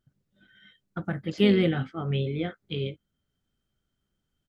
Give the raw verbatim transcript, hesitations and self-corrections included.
Aparte que de Sí, la familia, eh,